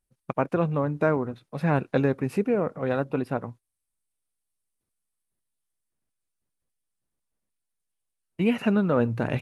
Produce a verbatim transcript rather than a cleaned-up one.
Aparte de los noventa euros. O sea, ¿el del principio o ya lo actualizaron? Sigue estando en noventa. Es